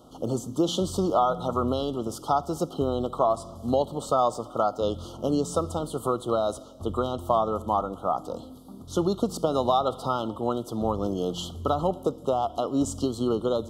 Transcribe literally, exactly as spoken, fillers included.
and his additions to the art have remained, with his katas appearing across multiple styles of karate, and he is sometimes referred to as the grandfather of modern karate. So we could spend a lot of time going into more lineage, but I hope that that at least gives you a good idea